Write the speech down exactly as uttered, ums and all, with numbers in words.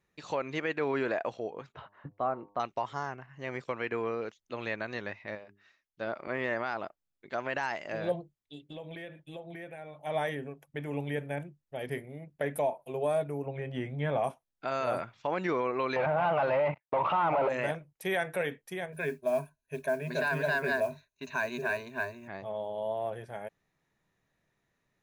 มีคนที่ไปดูอยู่แหละโอ้โหตอนตอนปห้านะยังมีคนไปดูโรงเรียนนั้นอยู่เลยเออแต่ไม่มีอะไรมากหรอกก็ไม่ได้เออโรงโรงเรียนโรงเรียนอะไรไปดูโรงเรียนนั้นหมายถึงไปเกาะหรือว่าดูโรงเรียนหญิงเงี้ยเหรอเออเหรอเพราะมันอยู่โรงเรียนข้างๆกันเลยตรงข้ามกันเลยอะนั้นที่อังกฤษที่อังกฤษเหรอเหตุการณ์นี้ไม่ใช่เกิดที่ไม่ใช่ไม่ใช่อังกฤษเหรอที่ไทยที่ไทยที่ไทยที่ไทยอ๋อที่ไทย